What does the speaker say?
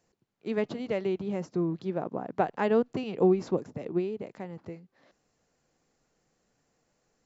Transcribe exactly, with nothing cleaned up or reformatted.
eventually that lady has to give up what but I don't think it always works that way that kind of thing